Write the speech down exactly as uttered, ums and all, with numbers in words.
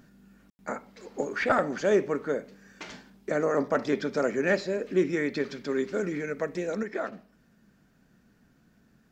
Ah, au char, vous savez, pour que... Et alors on partait toute la jeunesse, les vieux étaient tout au feu, les jeunes partaient dans le char.